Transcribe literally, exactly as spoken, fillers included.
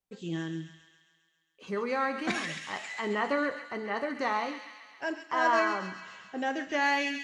Again. Here we are again. another another day. Another um, another day.